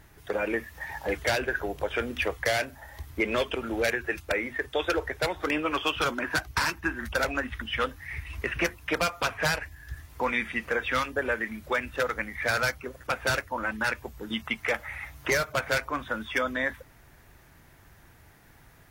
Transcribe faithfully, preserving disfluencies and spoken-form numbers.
electorales, alcaldes, como pasó en Michoacán y en otros lugares del país. Entonces lo que estamos poniendo nosotros a la mesa antes de entrar a una discusión es que, qué va a pasar con la infiltración de la delincuencia organizada, qué va a pasar con la narcopolítica, qué va a pasar con sanciones